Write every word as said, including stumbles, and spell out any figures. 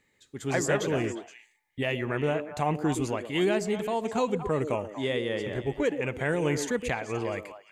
which was I essentially, yeah, you remember that? Tom Cruise was like, you guys need to follow the COVID protocol. Yeah, yeah, so yeah. People quit, and apparently Strip Chat was like,